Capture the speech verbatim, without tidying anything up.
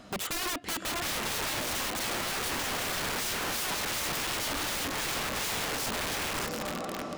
try to pick up